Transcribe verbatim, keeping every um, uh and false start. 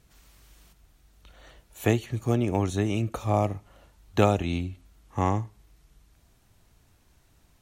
فکر میکنی عرضهی این کار داری؟ ها؟